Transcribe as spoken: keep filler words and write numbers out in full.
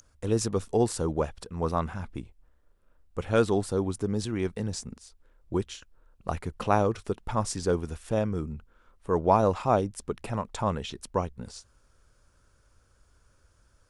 Elizabeth also wept and was unhappy, but hers also was the misery of innocence, which, like a cloud that passes over the fair moon, for a while hides but cannot tarnish its brightness.